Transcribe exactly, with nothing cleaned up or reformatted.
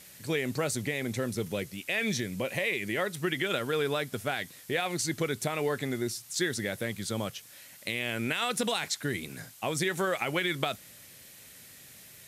impressive game in terms of like the engine, but hey, the art's pretty good. I really like the fact he obviously put a ton of work into this. Seriously, guy, thank you so much. And now it's a black screen. I was here for I waited about